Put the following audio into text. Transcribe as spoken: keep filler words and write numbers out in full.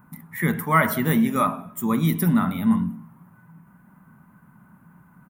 是土耳其的一个左翼政党联盟。